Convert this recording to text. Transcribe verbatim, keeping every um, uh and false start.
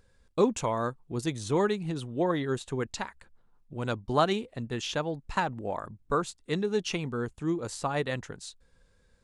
Otar was exhorting his warriors to attack when a bloody and disheveled Padwar burst into the chamber through a side entrance.